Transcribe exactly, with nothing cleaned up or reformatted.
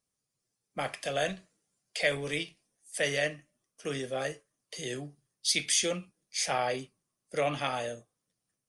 Magdalen, Cewri, Ffeuen, Clwyfau, Puw, Sipsiwn, Llai, Fronhaul.